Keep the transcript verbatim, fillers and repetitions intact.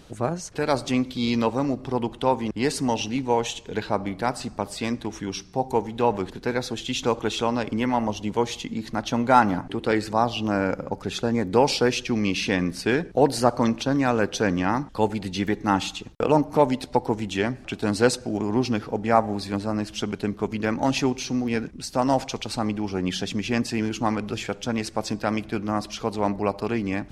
u Was? Teraz dzięki nowemu produktowi jest możliwość rehabilitacji pacjentów już po-covidowych. Kryteria są ściśle określone i nie ma możliwości ich naciągania. Tutaj jest ważne określenie do sześciu miesięcy od zakończenia leczenia COVID dziewiętnaście. Long COVID po covidzie, czy ten zespół różnych objawów związanych z przebytym covidem, on się utrzymuje stanowczo, czasami dłużej niż sześć miesięcy i my już mamy doświadczenie z pacjentami, którzy do nas przychodzą ambulatoryjnie.